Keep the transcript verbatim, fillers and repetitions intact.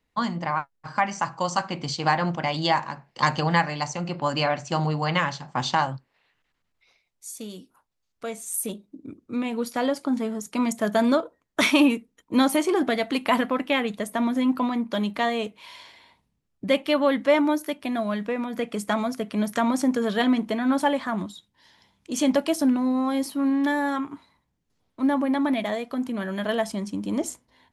¿no? En trabajar esas cosas que te llevaron por ahí a, a- a que una relación que podría haber sido muy buena haya fallado. Sí, pues sí, m- me gustan los consejos que me estás dando. No sé si los voy a aplicar porque ahorita estamos en como en tónica de, de que volvemos, de que no volvemos, de que estamos, de que no estamos, entonces realmente no nos alejamos. Y siento que eso no es una, una buena manera de continuar una relación, ¿sí entiendes?